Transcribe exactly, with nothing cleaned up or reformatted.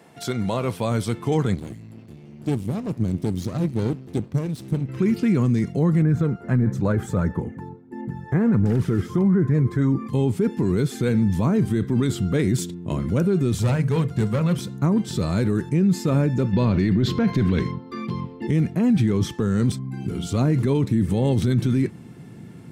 and modifies accordingly. Development of zygote depends completely on the organism and its life cycle. Animals are sorted into oviparous and viviparous based on whether the zygote develops outside or inside the body, respectively. In angiosperms, the zygote evolves into the